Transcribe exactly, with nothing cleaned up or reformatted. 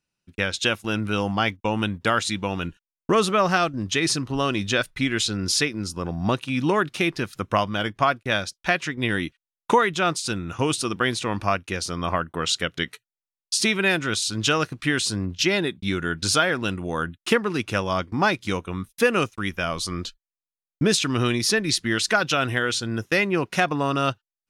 We cast Jeff Linville, Mike Bowman, Darcy Bowman, Rosabelle Howden, Jason Poloni, Jeff Peterson, Satan's Little Monkey, Lord Caitiff, The Problematic Podcast, Patrick Neary, Corey Johnston, host of the Brainstorm Podcast and the Hardcore Skeptic, Stephen Andrus, Angelica Pearson, Janet Buter, Desire Lindward, Kimberly Kellogg, Mike Yoakum, Finno three thousand, Mister Mahoney, Cindy Spear, Scott John Harrison, Nathaniel Caballona,